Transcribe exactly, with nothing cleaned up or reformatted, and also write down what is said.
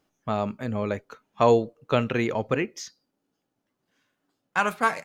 um, you know like how country operates. Out of pra-